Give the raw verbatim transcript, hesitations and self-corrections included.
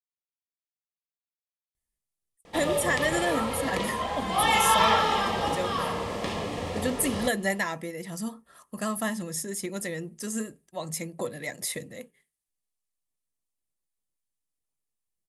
很惨，那真的很惨。我自己烧完那个，我就我就自己愣在那边的，想说我刚刚发生什么事情，我整个人就是往前滚了两圈呢。